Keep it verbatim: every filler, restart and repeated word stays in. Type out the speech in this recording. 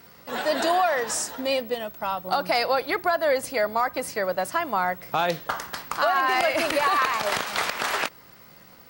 The doors may have been a problem. Okay, well, your brother is here. Mark is here with us. Hi, Mark. Hi. Hi. What a good-looking guy.